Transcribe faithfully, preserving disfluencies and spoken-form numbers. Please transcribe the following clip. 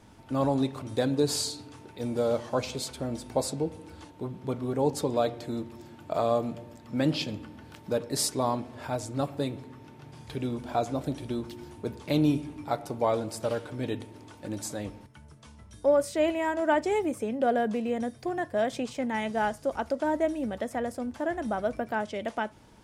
not only condemn this in the harshest terms possible, but we would also like to um, mention that Islam has nothing to do has nothing to do with any act of violence that are committed in its name. ඕස්ට්‍රේලියානු රජය විසින් dollar බිලියන තුනක ශිෂ්‍ය ණය ගාස්තු අතුගා දැමීමට සැලසුම් කරන බව ප්‍රකාශයට පත්